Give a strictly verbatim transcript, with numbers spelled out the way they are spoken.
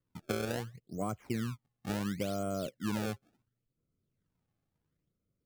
watching, and, uh, you know,